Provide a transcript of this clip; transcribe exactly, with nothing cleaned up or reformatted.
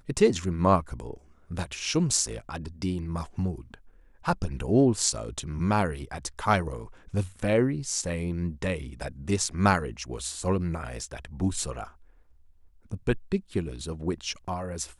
It is remarkable that Shumse ad-Din Mahmud happened also to marry at Cairo the very same day that this marriage was solemnized at Bussorah, the particulars of which are as